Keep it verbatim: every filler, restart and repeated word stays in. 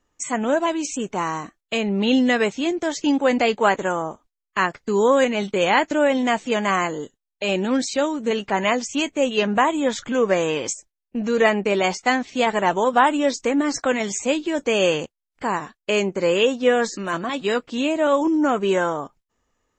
Esa nueva visita. En mil novecientos cincuenta y cuatro, actuó en el Teatro El Nacional, en un show del Canal siete y en varios clubes. Durante la estancia grabó varios temas con el sello T K, entre ellos Mamá yo quiero un novio.